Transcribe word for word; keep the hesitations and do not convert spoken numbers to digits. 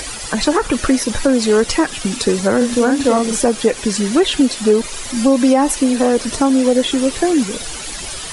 I shall have to presuppose your attachment to her, and to enter on the subject as you wish me to do, will be asking her to tell me whether she returned it.